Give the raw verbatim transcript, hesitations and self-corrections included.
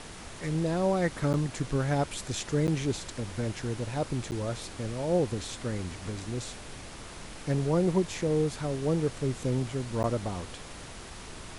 And now I come to perhaps the strangest adventure that happened to us in all this strange business, and one which shows how wonderfully things are brought about.